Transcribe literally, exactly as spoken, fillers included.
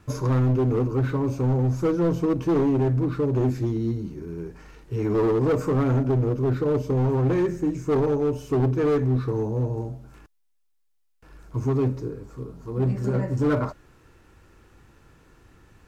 Refrain de notre chanson, faisons sauter les bouchons des filles. Et au refrain de notre chanson, les filles font sauter les bouchons. Il faudrait, faudrait, faudrait, faudrait, faudrait